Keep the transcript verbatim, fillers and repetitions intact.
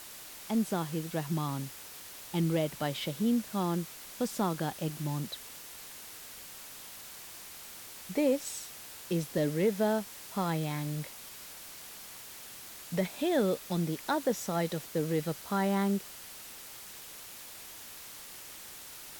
and Zahid Rahman, and read by Shaheen Khan for Saga Egmont. This is the River Payang. The hill on the other side of the River Payang